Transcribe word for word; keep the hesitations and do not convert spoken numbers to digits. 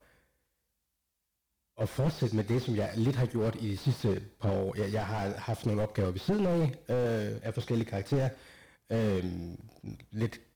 at fortsætte med det, som jeg lidt har gjort i de sidste par år. Jeg, jeg har haft nogle opgaver ved siden af, øh, af forskellige karakterer. Øh, lidt